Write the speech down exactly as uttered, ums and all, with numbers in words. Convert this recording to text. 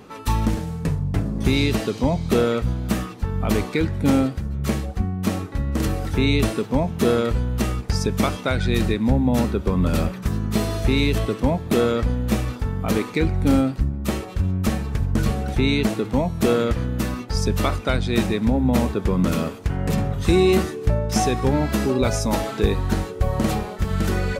Rire de bon cœur avec quelqu'un. Rire de bon cœur, c'est partager des moments de bonheur. Rire de bon cœur avec quelqu'un. Rire de bon cœur, c'est partager des moments de bonheur. Rire, c'est bon pour la santé.